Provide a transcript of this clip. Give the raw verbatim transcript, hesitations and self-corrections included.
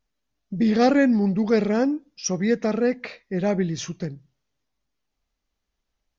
Bigarren Mundu Gerran sobietarrek erabili zuten.